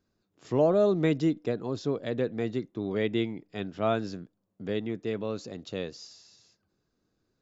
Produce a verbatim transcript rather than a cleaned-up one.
Floral Magic can also added magic to wedding entrance venue tables and chairs